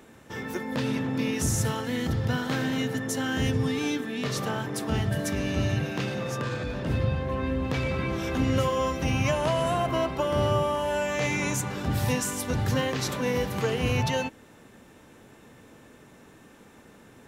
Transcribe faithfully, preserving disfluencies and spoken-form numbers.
That we'd be solid by the time we reached our twenties, and all the other boys' fists were clenched with rage and